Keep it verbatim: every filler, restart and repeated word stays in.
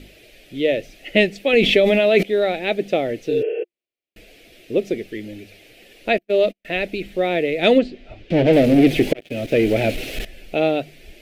Yes. It's funny, Showman. I like your uh, avatar. It's a. It looks like a Friedman guitar. Hi, Philip. Happy Friday. I almost. Oh, hold on. Let me get your question. I'll tell you what happened. Uh,